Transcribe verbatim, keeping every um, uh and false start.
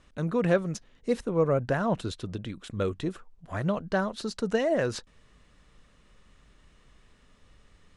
And good heavens, if there were a doubt as to the Duke's motive, why not doubts as to theirs?